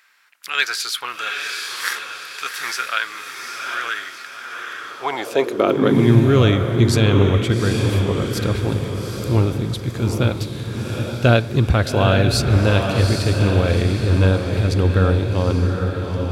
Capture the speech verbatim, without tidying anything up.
I think that's just one of the the things that I'm really... When you think about it, right, when you really examine what you're grateful for, that's definitely one of the things, because that that impacts lives, and that can't be taken away, and that has no bearing on